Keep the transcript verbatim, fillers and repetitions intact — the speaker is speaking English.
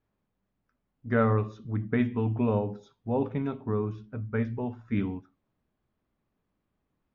Girls with baseball gloves walking across a baseball field.